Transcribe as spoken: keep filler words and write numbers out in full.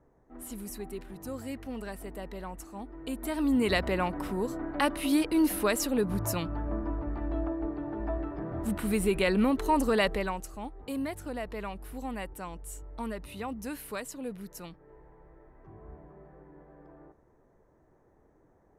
Si vous souhaitez plutôt répondre à cet appel entrant et terminer l'appel en cours, appuyez une fois sur le bouton. Vous pouvez également prendre l'appel entrant et mettre l'appel en cours en attente, en appuyant deux fois sur le bouton.